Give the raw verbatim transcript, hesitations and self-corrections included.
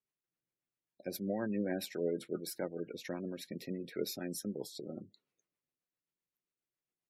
As more new asteroids were discovered, astronomers continued to assign symbols to them.